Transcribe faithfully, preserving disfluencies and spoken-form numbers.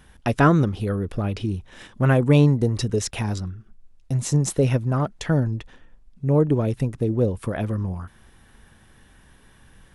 "I found them here," replied he, "when I reined into this chasm, and since they have not turned, nor do I think they will for evermore."